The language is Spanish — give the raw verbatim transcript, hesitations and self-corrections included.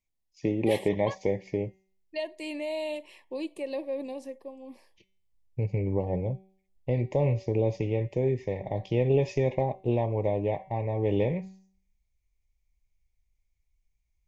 Sí, le atinaste, sí. Le atiné. Uy, qué loco, no sé cómo. Bueno, entonces la siguiente dice, ¿a quién le cierra la muralla Ana Belén?